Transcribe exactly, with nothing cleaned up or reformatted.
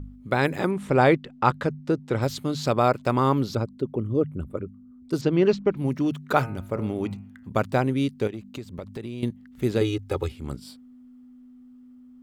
پین ایم فلائٹ اکھ ہتھ تہٕ ترے ہَس منٛز سوار تمام زٕ ہتھ تہٕ کنُہأٹھ نفر تہٕ زمینس پٮ۪ٹھ موٗجوٗد کَہہ نفر موٗدۍ برطانوی تٲریخ کِس بدترین فضائی تبٲہی منٛز۔